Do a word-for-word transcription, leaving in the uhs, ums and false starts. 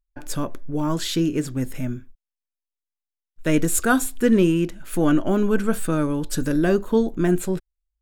laptop while she is with him. They discussed the need for an onward referral to the local mental